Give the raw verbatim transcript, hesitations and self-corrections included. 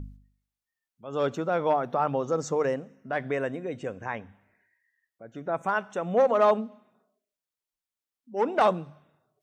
Và rồi chúng ta gọi toàn bộ dân số đến, đặc biệt là những người trưởng thành. Và chúng ta phát cho mỗi một ông bốn đồng